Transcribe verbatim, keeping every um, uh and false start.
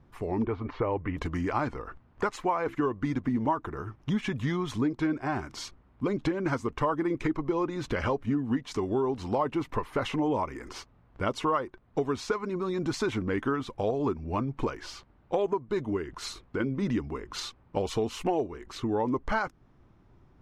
Form doesn't sell B two B either. That's why if you're a B two B marketer, you should use LinkedIn ads. LinkedIn has the targeting capabilities to help you reach the world's largest professional audience. That's right. Over seventy million decision makers all in one place. All the big wigs, then medium wigs. Also small wigs who are on the path.